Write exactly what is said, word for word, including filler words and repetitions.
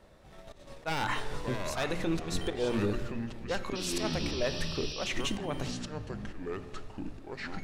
Tá, é. Sai daqui, eu não tô esperando. Já quando você tem um ataque elétrico, eu acho que eu tive um ataque elétrico. Eu acho que